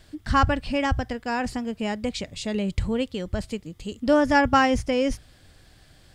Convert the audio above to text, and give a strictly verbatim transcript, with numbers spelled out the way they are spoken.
खापरखेड़ा पत्रकार संघ के अध्यक्ष शैलेश ढोरे की उपस्थिति थी। दो हज़ार बाईस तेईस